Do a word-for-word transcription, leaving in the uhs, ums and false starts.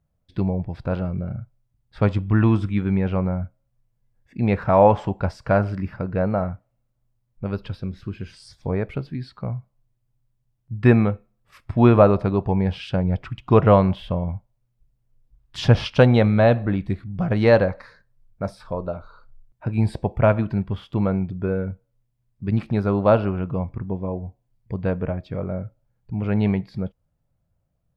z dumą powtarzane. Słychać bluzgi wymierzone w imię chaosu, Kaskazli, Hagena. Nawet czasem słyszysz swoje przezwisko. Dym wpływa do tego pomieszczenia, czuć gorąco. Trzeszczenie mebli, tych barierek na schodach. Huggins poprawił ten postument, by, by nikt nie zauważył, że go próbował podebrać, ale to może nie mieć znaczenia.